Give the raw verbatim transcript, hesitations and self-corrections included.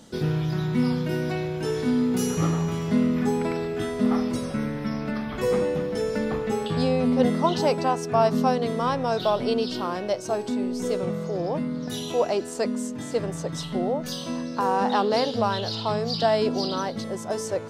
You can contact us by phoning my mobile anytime, that's oh two seven four, four eight six, seven six four. Uh, our landline at home, day or night, is oh six,